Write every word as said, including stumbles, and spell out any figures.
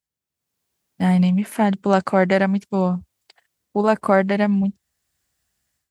Ai, nem me fale, pular corda era muito boa. Pular corda era muito